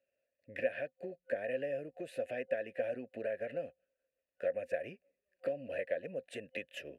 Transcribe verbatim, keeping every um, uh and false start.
ग्राहकको कार्यालयहरूको सफाई तालिकाहरू पूरा गर्न कर्मचारी कम भएकाले म चिन्तित छु।